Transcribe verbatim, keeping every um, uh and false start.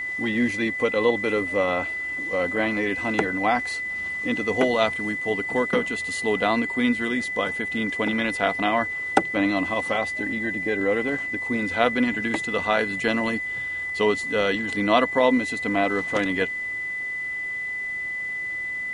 We usually put a little bit of uh, uh, granulated honey or wax into the hole after we pull the cork out, just to slow down the queen's release by fifteen to twenty minutes, half an hour, depending on how fast they're eager to get her out of there. The queens have been introduced to the hives generally, so it's uh, usually not a problem. It's just a matter of trying to get